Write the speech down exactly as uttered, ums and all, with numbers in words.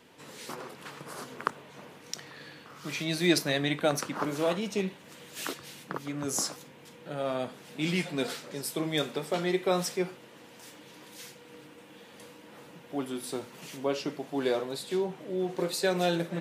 Очень известный американский производитель, один из э, элитных инструментов американских, пользуется очень большой популярностью у профессиональных